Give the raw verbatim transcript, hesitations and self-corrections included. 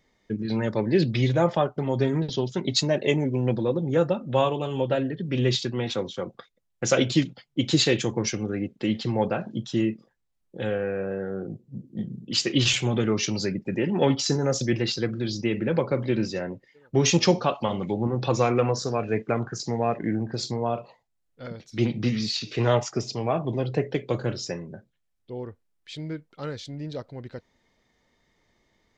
Birine yapabiliriz. Birden farklı modelimiz olsun. İçinden en uygununu bulalım ya da var olan modelleri birleştirmeye çalışalım. Mesela iki, iki şey çok hoşumuza gitti. İki model, iki e, işte iş modeli hoşumuza gitti diyelim. O ikisini nasıl birleştirebiliriz diye bile bakabiliriz yani. Değil mi? Bu işin çok katmanlı bu. Bunun pazarlaması var, reklam kısmı var, ürün kısmı var, Evet. bir, bir finans kısmı var. Bunları tek tek bakarız seninle. Doğru. Şimdi hani şimdi deyince aklıma birkaç